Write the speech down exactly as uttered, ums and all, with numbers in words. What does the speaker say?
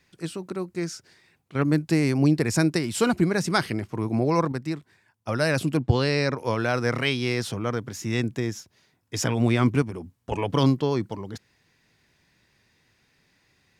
Eso creo que es realmente muy interesante y son las primeras imágenes, porque como vuelvo a repetir, hablar del asunto del poder o hablar de reyes o hablar de presidentes es algo muy amplio, pero por lo pronto y por lo que